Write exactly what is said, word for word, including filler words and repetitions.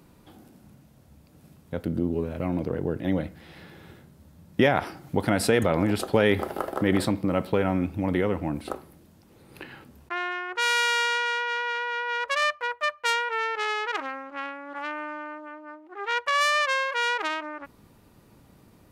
You have to Google that. I don't know the right word. Anyway, yeah, what can I say about it? Let me just play maybe something that I played on one of the other horns.